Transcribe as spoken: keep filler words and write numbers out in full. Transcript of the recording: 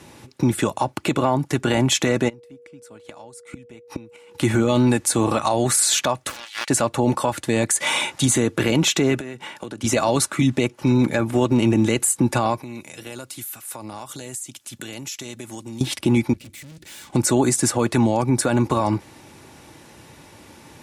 für abgebrannte Brennstäbe entwickelt. Solche Auskühlbecken gehören zur Ausstattung des Atomkraftwerks. Diese Brennstäbe oder diese Auskühlbecken äh, wurden in den letzten Tagen relativ vernachlässigt. Die Brennstäbe wurden nicht genügend gekühlt und so ist es heute Morgen zu einem Brand